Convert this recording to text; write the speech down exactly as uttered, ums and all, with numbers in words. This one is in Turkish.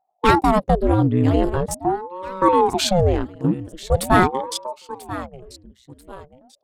Yan tarafta duran düğmeye bastım. Işığını yaktım. Mutfağa geçtim. Mutfağa geçtim. Mutfağa geçtim.